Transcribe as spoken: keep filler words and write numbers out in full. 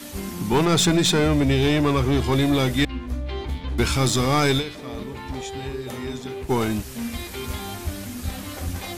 בואו נעשה ניסיון ונראה אם אנחנו יכולים להגיע בחזרה אליך, אלוף משנה אליעזר כהן.